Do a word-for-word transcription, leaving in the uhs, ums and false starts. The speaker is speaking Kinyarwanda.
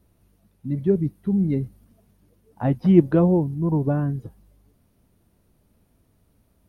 ni byo bitumye agibwaho n'urubanza.